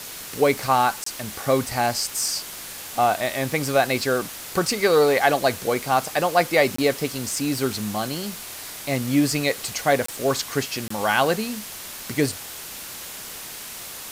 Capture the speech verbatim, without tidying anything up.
boycotts and protests uh, and, and things of that nature. Particularly, I don't like boycotts. I don't like the idea of taking Caesar's money and using it to try to force Christian morality, because